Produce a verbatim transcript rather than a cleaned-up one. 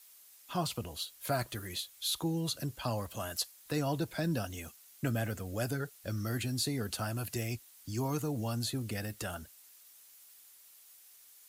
Hospitals, factories, schools, and power plants, they all depend on you. No matter the weather, emergency, or time of day, you're the ones who get it done.